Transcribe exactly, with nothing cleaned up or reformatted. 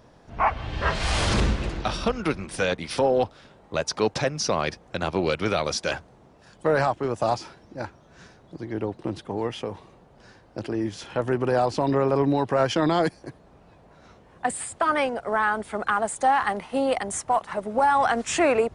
one hundred thirty-four. Let's go Penside and have a word with Alistair. Very happy with that, yeah. It was a good opening score, so it leaves everybody else under a little more pressure now. A stunning round from Alistair, and he and Spot have well and truly